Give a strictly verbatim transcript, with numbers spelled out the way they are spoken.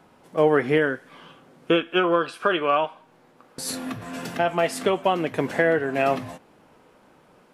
over here, it, it works pretty well. I have my scope on the comparator now.